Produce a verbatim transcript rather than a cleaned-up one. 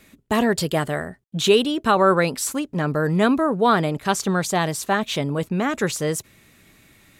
better together. J D Power ranks Sleep Number number one in customer satisfaction with mattresses